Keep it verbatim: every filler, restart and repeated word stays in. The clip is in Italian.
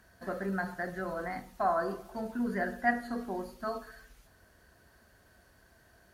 la sua prima stagione, poi concluse al terzo posto